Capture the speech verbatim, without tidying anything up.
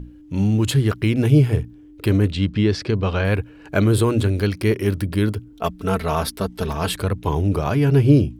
मुझे यकीन नहीं है कि मैं जी पी एस के बगैर अमेज़न जंगल के इर्द गिर्द अपना रास्ता तलाश कर पाऊंगा या नहीं।